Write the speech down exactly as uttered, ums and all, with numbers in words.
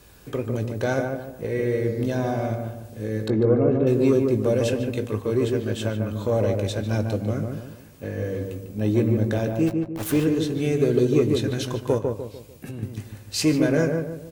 Πραγματικά ε, μια, ε, το γεγονός δηλαδή ότι μπορέσαμε και προχωρήσαμε σαν χώρα και σαν άτομα ε, να γίνουμε κάτι, οφείλεται σε μια ιδεολογία και σε ένα σκοπό. Σήμερα